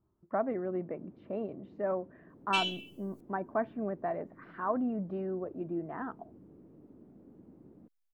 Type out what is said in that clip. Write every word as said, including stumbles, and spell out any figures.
Probably a really big change. So, um, m- my question with that is, how do you do what you do now?